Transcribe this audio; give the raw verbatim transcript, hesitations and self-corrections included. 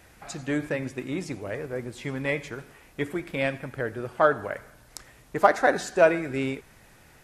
to do things the easy way. I think it's human nature, if we can, compared to the hard way. If I try to study the